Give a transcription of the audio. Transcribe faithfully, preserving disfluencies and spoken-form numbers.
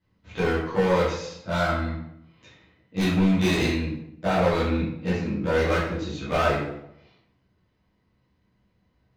after Corus um, is wounded in battle and isn't very likely to survive.